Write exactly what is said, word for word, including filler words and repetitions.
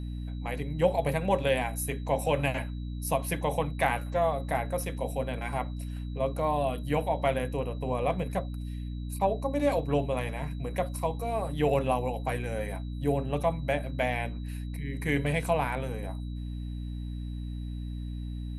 หมายถึงยกออกไปทั้งหมดเลยอ่ะสิบกว่าคนน่ะสอบสิบกว่าคนกาดก็กาดก็สิบกว่าคนน่ะนะครับแล้วก็ยกออกไปเลยตัวต่อตัวแล้วเหมือนกับเขาก็ไม่ได้อบรมอะไรนะเหมือนกับเขาก็โยนเราออกไปเลยอ่ะโยนแล้วก็แบแบนคือคือไม่ให้เข้าร้านเลยอ่ะ